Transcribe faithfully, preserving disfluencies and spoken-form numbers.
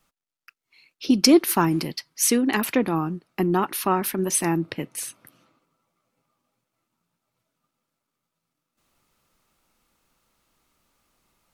He did find it, soon after dawn, and not far from the sand-pits.